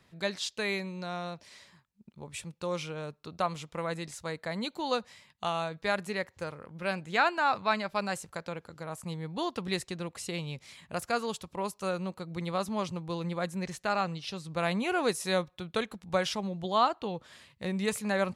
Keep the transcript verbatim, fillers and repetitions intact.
Гольдштейн, в общем, тоже там же проводили свои каникулы. Пиар-директор бренда Яна, Ваня Афанасьев, который как раз с ними был, это близкий друг Ксении, рассказывал, что просто, ну, как бы невозможно было ни в один ресторан ничего забронировать, только по большому блату. Если, наверное,